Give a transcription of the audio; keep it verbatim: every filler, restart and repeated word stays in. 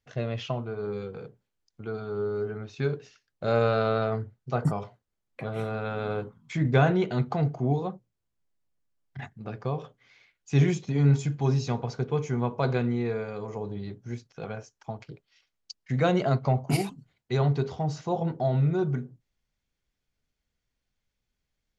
Très méchant le, le, le monsieur. Euh, d'accord. Euh, tu gagnes un concours, d'accord? C'est juste une supposition parce que toi, tu ne vas pas gagner euh, aujourd'hui. Juste reste tranquille. Tu gagnes un concours et on te transforme en meuble.